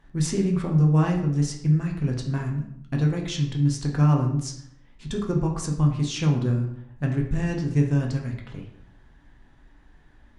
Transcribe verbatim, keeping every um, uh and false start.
Receiving from the wife of this immaculate man a direction to Mister Garland's, he took the box upon his shoulder and repaired thither directly.